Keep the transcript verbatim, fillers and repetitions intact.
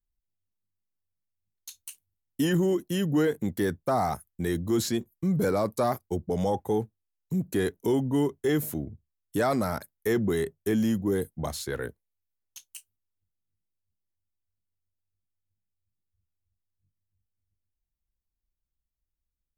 Ihu igwe nke taa na-egosi mbelata okpomọkụ nke ogo efu yana egbe eluigwe gbasiri.